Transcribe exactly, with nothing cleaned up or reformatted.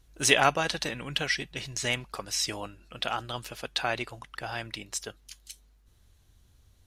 Sie arbeitete in unterschiedlichen Sejm-Kommissionen, unter anderem für Verteidigung und Geheimdienste.